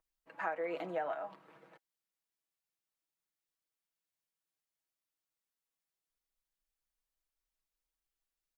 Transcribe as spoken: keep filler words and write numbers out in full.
powdery and yellow.